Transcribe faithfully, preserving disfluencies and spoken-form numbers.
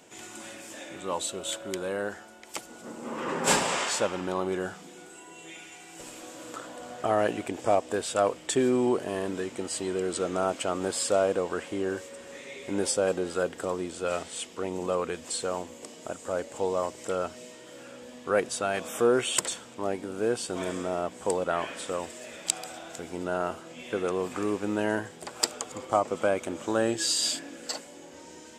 There's also a screw there, seven millimeter. Alright, you can pop this out too, and you can see there's a notch on this side over here, and this side is, I'd call these uh, spring loaded, so I'd probably pull out the right side first like this and then uh, pull it out, so we can uh, put a little groove in there and pop it back in place.